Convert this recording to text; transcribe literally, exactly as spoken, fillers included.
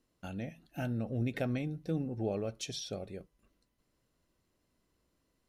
Le spine umane hanno unicamente un ruolo accessorio.